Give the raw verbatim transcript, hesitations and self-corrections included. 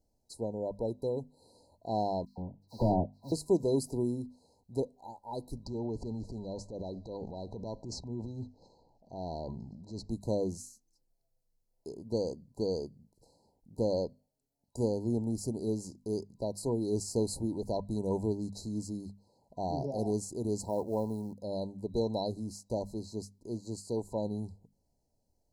runner-up right there. Um, but just for those three, the, I, I could deal with anything else that I don't like about this movie, um, just because the the the the Liam Neeson is it, that story is so sweet without being overly cheesy. Uh, yeah. It is it is heartwarming, and the Bill Nighy stuff is just is just so funny.